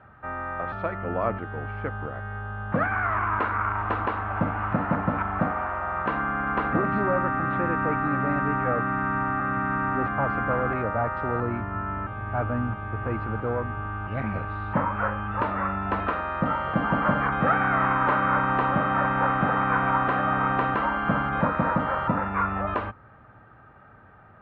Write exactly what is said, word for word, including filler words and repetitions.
A psychological shipwreck. Would you ever consider taking advantage of this possibility of actually having the face of a dog? Yes.